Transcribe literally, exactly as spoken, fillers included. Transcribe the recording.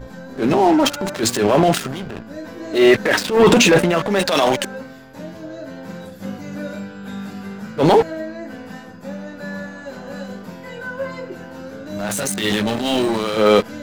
Euh, non, moi je trouve que c'était vraiment fluide. Et perso, toi tu l'as fini en combien de temps Naruto? Comment? Ah, ça c'est les moments où, euh,